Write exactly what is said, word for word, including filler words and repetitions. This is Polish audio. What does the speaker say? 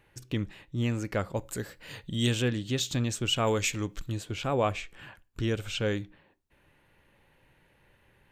wszystkim językach obcych. Jeżeli jeszcze nie słyszałeś lub nie słyszałaś pierwszej